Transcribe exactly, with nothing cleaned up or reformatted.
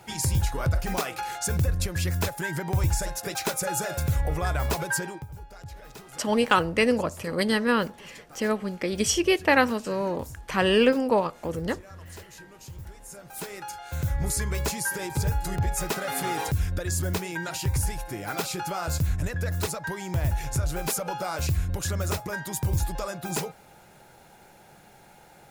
Písíčko, já taky Mike, jsem terčem všech trefných webových sites tečka cé zet, ovládám abecedu. 정의가 안 되는 것 같아요. 왜냐면 제가 보니까 이게 시기에 따라서도 다른 것 같거든요. Musím být čistý, před tvůj byt se trefit. Tady jsme my, naše ksichty a naše tvář. Hned jak to zapojíme, zařvem sabotáž. Pošleme za plentu spoustu talentů zvuk.